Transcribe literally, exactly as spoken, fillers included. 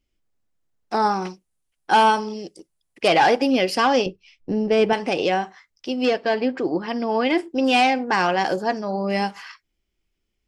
Ờ, ờm, cái đó thì tìm hiểu sau thì về bạn thấy ờ, cái việc ờ, lưu trú Hà Nội đó mình nghe bảo là ở Hà Nội